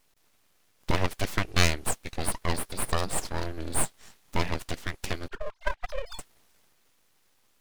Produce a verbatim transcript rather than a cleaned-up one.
They have different names because as the stars form, they have different chemicals.